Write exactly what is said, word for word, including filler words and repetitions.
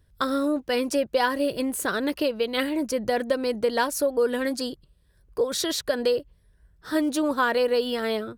आउं पंहिंजे प्यारे इंसान खे विञाइण जे दर्द में दिलासो ॻोल्हण जी कोशिश कंदे हंजूं हारे रही आहियां।